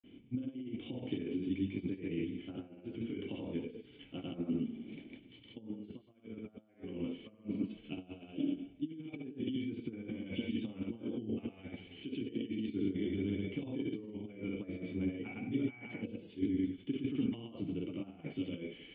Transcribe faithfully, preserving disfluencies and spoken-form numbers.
many pockets, as you can see, uh, different pockets. Um, on the side of the bag or on the front, uh, you have to use this uh, a few times, like all bags, just to get used to it, because the pockets are all over the place and they have access to different parts of the bag. So